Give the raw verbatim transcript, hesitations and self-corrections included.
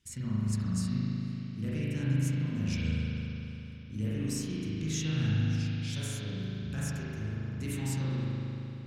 Excellent Wisconsin, il avait été un excellent nageur. Il avait aussi été pêcheur à mouche, chasseur, basketteur, défenseur de l'eau.